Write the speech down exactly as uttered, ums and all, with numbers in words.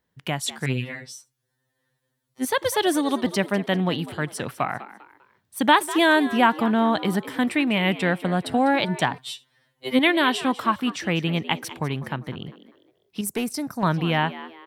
guest creators. This episode is a little bit different than what you've heard so far. Sebastian Diacono is a country manager for Latour and Dutch, an international coffee trading and exporting company. He's based in Colombia,